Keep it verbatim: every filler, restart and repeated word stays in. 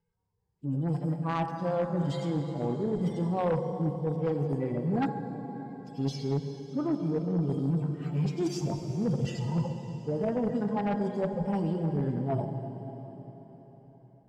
里面跟他车或者是走路的时候遇过这样子的人呢？其实，除了觉悟的影响，还是小朋友的时候，我在路上看到这些不太一样的人哦。